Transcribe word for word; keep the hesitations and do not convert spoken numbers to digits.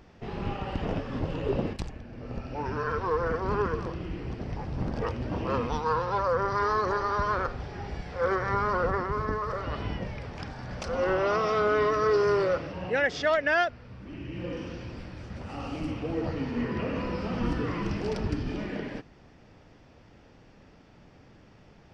You want to shorten up?